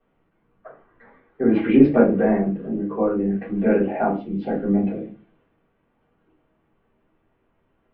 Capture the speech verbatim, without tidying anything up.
It was produced by the band and recorded in a converted house in Sacramento.